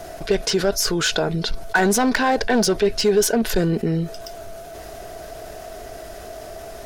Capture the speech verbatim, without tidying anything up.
Objektiver Zustand. Einsamkeit ein subjektives Empfinden.